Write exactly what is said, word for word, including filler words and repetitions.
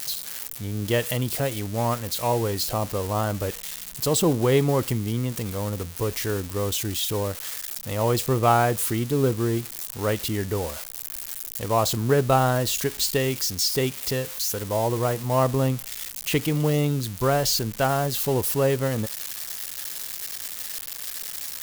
You can get any cut you want. It's always top of the line, but it's also way more convenient than going to the butcher or grocery store. They always provide free delivery right to your door. They have awesome ribeyes, strip steaks, and steak tips that have all the right marbling, chicken wings, breasts, and thighs full of flavor, and